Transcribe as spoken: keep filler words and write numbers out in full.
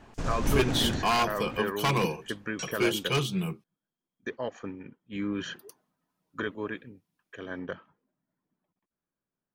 Prince Arthur of Connaught, Hebrew a first cousin of... They often use Gregorian calendar.